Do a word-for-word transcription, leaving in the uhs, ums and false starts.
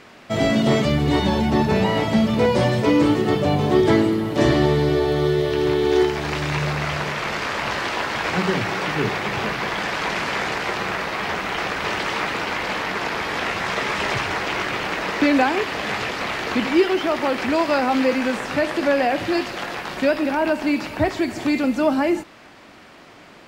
Vielen Dank. Mit irischer Folklore haben wir dieses Festival eröffnet. Sie hörten gerade das Lied Patrick Street und so heißt